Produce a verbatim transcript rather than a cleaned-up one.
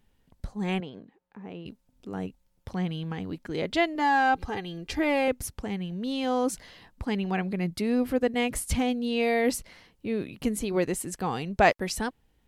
planning. I like planning my weekly agenda, planning trips, planning meals, planning what I'm going to do for the next ten years. You, you can see where this is going. But for some,